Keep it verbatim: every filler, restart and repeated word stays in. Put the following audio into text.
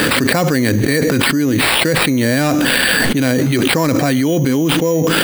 recovering a debt that's really stressing you out, you know, you're trying to pay your bills, well,